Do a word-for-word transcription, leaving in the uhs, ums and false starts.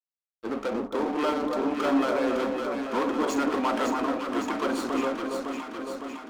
ఏదో పెద్ద తోపులాగా తోపులాగా నోటికి వచ్చినట్టు మాట్లాడుతున్నాం పరిస్థితుల్లో